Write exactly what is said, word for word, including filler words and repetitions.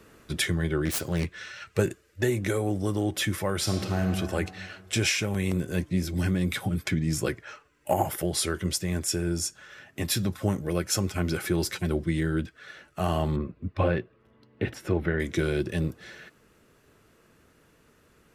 to Tomb Raider recently, but they go a little too far sometimes with like just showing like these women going through these like awful circumstances, and to the point where like sometimes it feels kind of weird, um, but it's still very good. And